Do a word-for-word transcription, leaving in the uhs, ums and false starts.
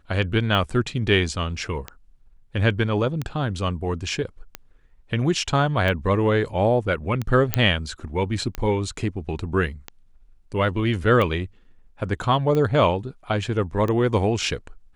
I had been now thirteen days on shore, and had been eleven times on board the ship, in which time I had brought away all that one pair of hands could well be supposed capable to bring, though I believe verily, had the calm weather held, I should have brought away the whole ship.